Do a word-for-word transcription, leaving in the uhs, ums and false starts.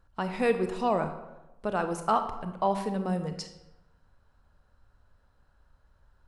I heard with horror, but I was up and off in a moment.